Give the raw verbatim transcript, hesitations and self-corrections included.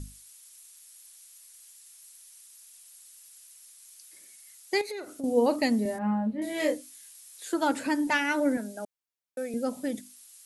但是我感觉啊，就是说到穿搭或者什么的，就是一个会